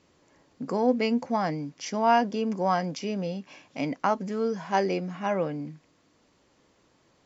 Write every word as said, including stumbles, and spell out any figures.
Goh Beng Kwan Chua Gim Guan Jimmy and Abdul Halim Haron